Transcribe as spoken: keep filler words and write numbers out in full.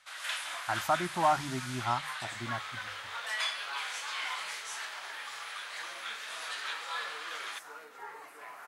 Alfabetoari begira ordenatu ditu.